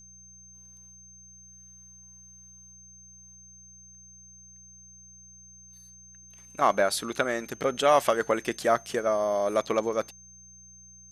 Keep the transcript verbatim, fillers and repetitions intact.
No, beh, assolutamente, però già fare qualche chiacchiera al lato lavorativo